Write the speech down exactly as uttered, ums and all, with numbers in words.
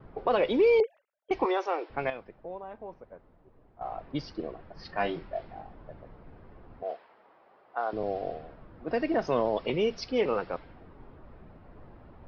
まあなんかイメージ、結構皆さん考えるのって校内放送からあ意識のなんか司会みたいな、もう、あの、具体的にはその エヌエイチケー のなんか